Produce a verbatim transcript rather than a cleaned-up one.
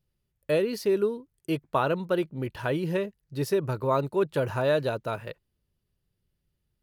एरीसेलु एक पारंपरिक मिठाई है जिसे भगवान को चढ़ाया जाता है।